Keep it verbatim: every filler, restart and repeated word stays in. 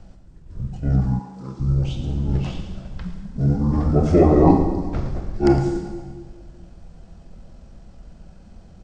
My fine art of